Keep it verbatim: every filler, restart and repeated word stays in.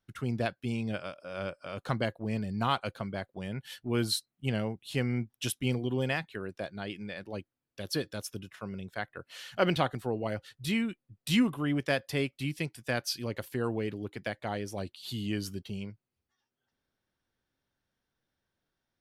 between that being a, a, a comeback win and not a comeback win was, you know, him just being a little inaccurate that night. And, and like, that's it. That's the determining factor. I've been talking for a while. Do you, do you agree with that take? Do you think that that's like a fair way to look at that guy as like, he is the team?